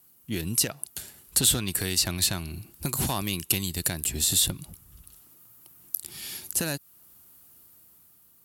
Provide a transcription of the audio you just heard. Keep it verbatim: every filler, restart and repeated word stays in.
圆角。这时候你可以想想那个画面给你的感觉是什么。再来，